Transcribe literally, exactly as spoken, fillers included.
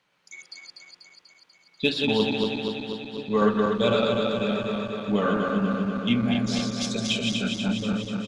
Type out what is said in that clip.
Physics were better were immense extensions.